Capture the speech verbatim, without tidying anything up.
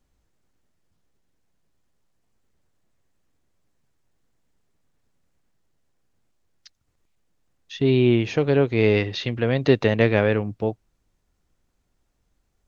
Sí, yo creo que simplemente tendría que haber un poco